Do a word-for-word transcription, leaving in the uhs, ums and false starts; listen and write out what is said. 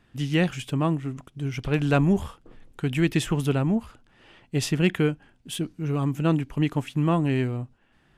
D'hier, justement, je, de, je parlais de l'amour, que Dieu était source de l'amour. Et c'est vrai que, ce, en venant du premier confinement et, euh,